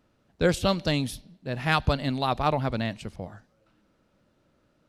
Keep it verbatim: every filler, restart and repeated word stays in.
There's some things that happen in life I don't have an answer for.